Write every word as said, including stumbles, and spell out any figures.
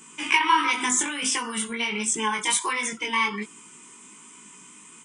Карман, блядь, насру и все, будешь гулять, блядь, смело. Тебя в школе запинают, блядь.